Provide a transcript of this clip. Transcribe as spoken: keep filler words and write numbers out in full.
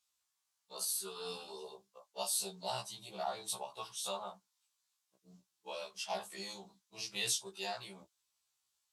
بس آه، بس انها تيجي من عيل سبعتاشر سنه ومش عارف ايه ومش بيسكت يعني